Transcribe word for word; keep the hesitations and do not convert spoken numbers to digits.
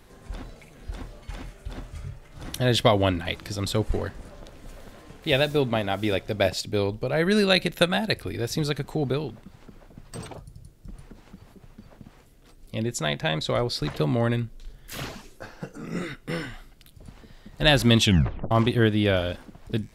And I just bought one knight because I'm so poor. Yeah, that build might not be like the best build, but I really like it thematically. That seems like a cool build. And it's nighttime, so I will sleep till morning. And as mentioned, zombie or the uh, the